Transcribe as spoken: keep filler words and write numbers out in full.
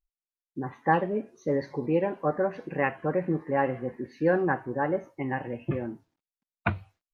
Más tarde, se descubrieron otros reactores nucleares de fusión naturales en la región.